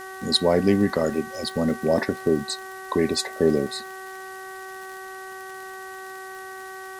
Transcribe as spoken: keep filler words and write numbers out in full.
and is widely regarded as one of Waterford's greatest hurlers.